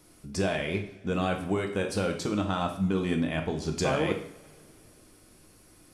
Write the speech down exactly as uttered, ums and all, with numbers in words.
day, then I've worked that, so two and a half million apples a day.